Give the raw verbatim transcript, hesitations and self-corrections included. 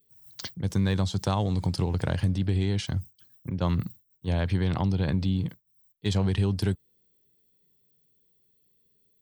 met de Nederlandse taal onder controle krijgen en die beheersen. En dan ja, heb je weer een andere en die is alweer heel druk.